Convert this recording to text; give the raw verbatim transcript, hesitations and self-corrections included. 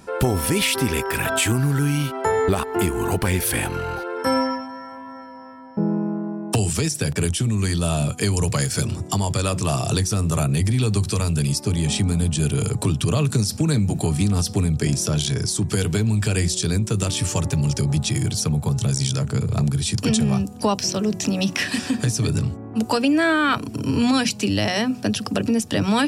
Poveștile Crăciunului la Europa F M. Povestea Crăciunului la Europa F M. Am apelat la Alexandra Negrilă, doctorandă în istorie și manager cultural. Când spunem Bucovina, spunem peisaje superbe, mâncare excelentă, dar și foarte multe obiceiuri. Să mă contrazici dacă am greșit cu ceva. Mm, cu absolut nimic. Hai să vedem. Bucovina, măștile, pentru că vorbim despre măști,